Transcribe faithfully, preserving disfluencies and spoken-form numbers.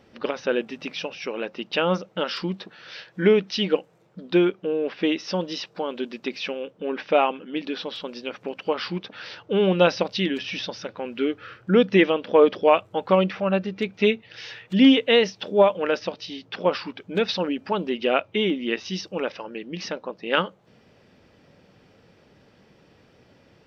grâce à la détection sur la T quinze, un shoot. Le Tigre deux, on fait cent dix points de détection, on le farm, mille deux cent soixante-dix-neuf pour trois shoots. On a sorti le S U cent cinquante-deux, le T vingt-trois E trois, encore une fois on l'a détecté. L'I S trois, on l'a sorti, trois shoots, neuf cent huit points de dégâts. Et l'I S six, on l'a farmé, mille cinquante et un.